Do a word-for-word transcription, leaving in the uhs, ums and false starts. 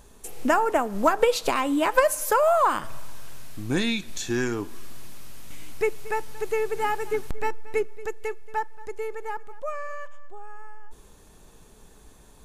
Though the wubbish I ever saw. Me too.